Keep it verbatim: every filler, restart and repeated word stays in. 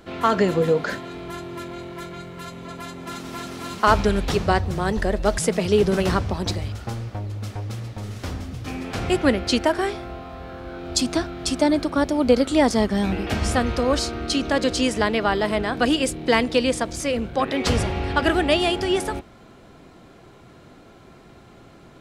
आ गए वो लोग। आप दोनों की बात मानकर वक्त से पहले ये दोनों यहाँ पहुंच गए। एक मिनट, चीता कहाँ है? चीता चीता ने तो कहा तो वो डायरेक्टली आ जाएगा यहाँ पे। संतोष, चीता जो चीज लाने वाला है ना, वही इस प्लान के लिए सबसे इम्पोर्टेंट चीज है। अगर वो नहीं आई तो ये सब